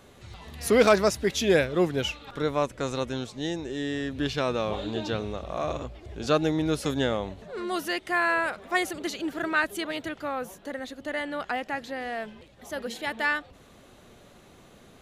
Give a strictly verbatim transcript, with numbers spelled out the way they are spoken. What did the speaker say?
Słychać was w Piechcinie również. Prywatka z Radiem Żnin i biesiada niedzielna, a żadnych minusów nie mam. Muzyka, fajne są też informacje, bo nie tylko z naszego terenu, ale także z całego świata.